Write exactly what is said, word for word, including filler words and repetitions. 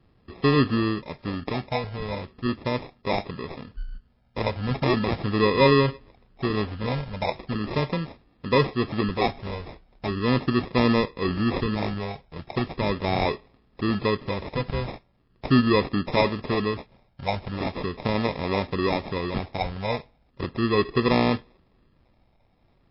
Here, I feel don't call her three-plus stop edition. I have permission to mention the video earlier. Here it is again in about twenty seconds. And that's just again the back to us. As you go into the disclaimer, a use manual, a quick start guide, please go to our sticker, two U S B charger cables, one for the actual camera and one for the actual long time remote. So please go click it on.